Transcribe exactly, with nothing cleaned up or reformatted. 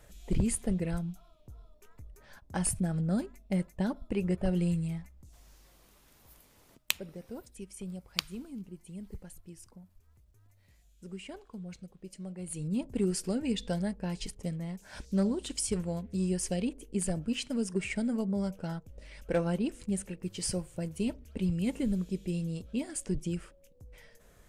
триста грамм. Основной этап приготовления. Подготовьте все необходимые ингредиенты по списку. Сгущенку можно купить в магазине при условии, что она качественная, но лучше всего ее сварить из обычного сгущенного молока, проварив несколько часов в воде при медленном кипении и остудив.